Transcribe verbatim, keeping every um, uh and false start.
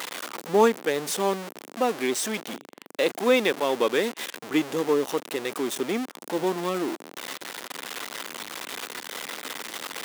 মই পেঞ্চন বা গ্ৰেচুইটি একোৱেই নেপাওঁ বাবে বৃদ্ধ বয়সত কেনেকৈ চলিম ক'ব নোৱাৰো।